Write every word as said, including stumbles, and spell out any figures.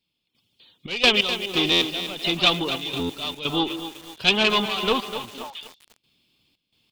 အမေရိကန်ပြည်ထောင်စုအနေနဲ့ချင်းချောက်မှုအမှုကိုကာကွယ်ဖို့ခိုင်ခိုင်မာမာလုပ်ဆောင်